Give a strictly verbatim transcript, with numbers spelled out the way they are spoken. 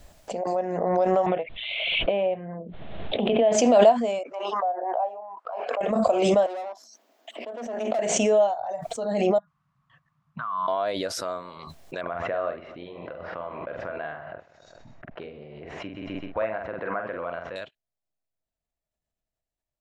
Tiene un buen, un buen nombre. Eh, ¿Y qué te iba a decir? Me hablabas de, de Lima, ¿no? Hay, un- hay problemas con Lima, digamos. ¿No te sentís parecido a, a las personas de Lima? No, ellos son demasiado distintos, son personas que si, si, si pueden hacerte el mal, te lo van a hacer.